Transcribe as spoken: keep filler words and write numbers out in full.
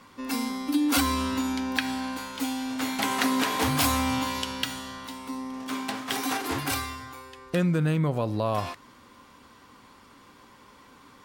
In the name of Allah,